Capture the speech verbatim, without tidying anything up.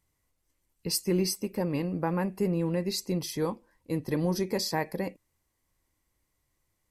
Estilísticament va mantenir una distinció entre música sacra i música popular.